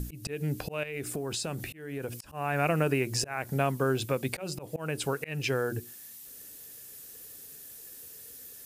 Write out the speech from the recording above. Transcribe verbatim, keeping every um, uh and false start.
he didn't play for some period of time. I don't know the exact numbers, but because the Hornets were injured,